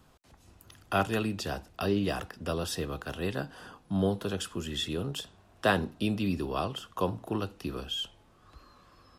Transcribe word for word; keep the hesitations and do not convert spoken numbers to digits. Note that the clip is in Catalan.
Ha realitzat al llarg de la seva carrera moltes exposicions tant individuals com col·lectives.